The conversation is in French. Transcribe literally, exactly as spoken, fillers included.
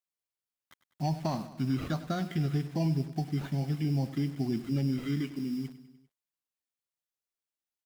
Enfin, il est certain qu'une réforme de profession réglementée pourrait dynamiser l'économie.